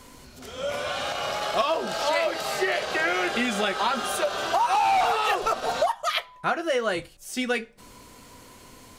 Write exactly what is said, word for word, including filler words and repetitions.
Oh shit! Oh shit, dude! He's like, I'm so. Oh! How do they like see like?